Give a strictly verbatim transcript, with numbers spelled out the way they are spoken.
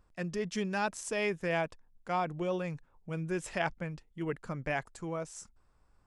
And did you not say that, God willing, when this happened, you would come back to us?